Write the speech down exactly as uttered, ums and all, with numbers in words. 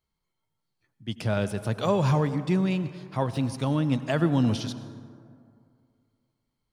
Because it's like, oh, how are you doing? How are things going? And everyone was just